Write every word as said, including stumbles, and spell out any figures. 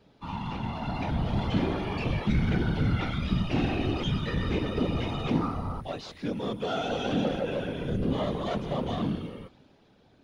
Aşkımı ben anlatamam.